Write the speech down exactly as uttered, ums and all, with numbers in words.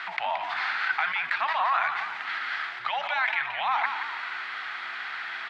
Football. I mean, come on. Go back and watch.